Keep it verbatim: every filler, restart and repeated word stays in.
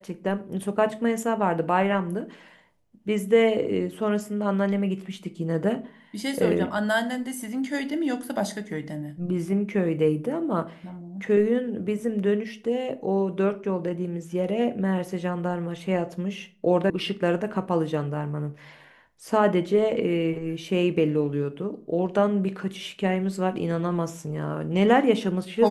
Gerçekten sokağa çıkma yasağı vardı, bayramdı. Biz de e, sonrasında anneanneme gitmiştik yine de. Bir şey E, soracağım. Anneannen de sizin köyde mi yoksa başka köyde mi? Bizim köydeydi ama Tamam. köyün bizim dönüşte o dört yol dediğimiz yere meğerse jandarma şey atmış. Orada ışıkları da kapalı jandarmanın. Sadece e, şey belli oluyordu. Oradan bir kaçış hikayemiz var, inanamazsın ya. Neler yaşamışız